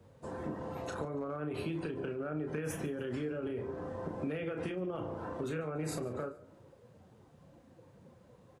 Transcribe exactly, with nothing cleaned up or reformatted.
tako imenovani hitri preliminarni testi reagirali negativno oziroma niso nakazali